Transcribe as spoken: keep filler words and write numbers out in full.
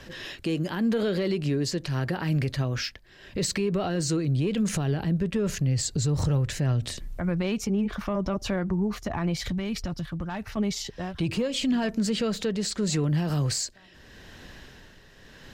gegen andere religiöse Tage eingetauscht. Es gebe also in jedem Falle ein Bedürfnis, so Grootfeld. Maar we weten in ieder geval dat er behoefte aan is geweest, dat er gebruik van is. Uh... Die Kirchen halten sich aus der Diskussion heraus.